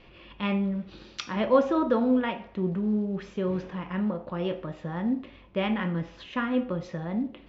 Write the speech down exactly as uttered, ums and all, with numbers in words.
And I also don't like to do sales type. I'm a quiet person, then I'm a shy person,